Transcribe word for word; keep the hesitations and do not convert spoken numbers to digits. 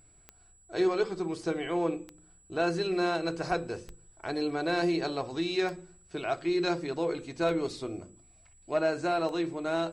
أيها الأخوة المستمعون، لا زلنا نتحدث عن المناهي اللفظية في العقيدة في ضوء الكتاب والسنة، ولا زال ضيفنا